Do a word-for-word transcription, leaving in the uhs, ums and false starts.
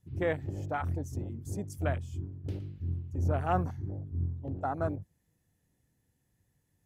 Stachelsee im Sitzfleisch dieser Herren und Damen